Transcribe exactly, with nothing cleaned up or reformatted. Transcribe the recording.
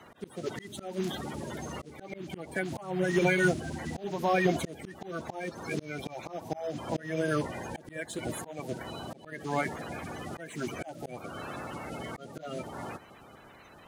just for the beach ovens. They come into a ten pound regulator, hold the volume to a three quarter pipe, and then there's a half wall regulator at the exit in front of it to bring it the right pressure at the oven. But uh,